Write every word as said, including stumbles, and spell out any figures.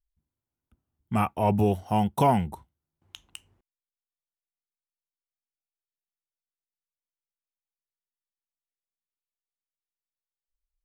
ma ọ bụ Hong Kong.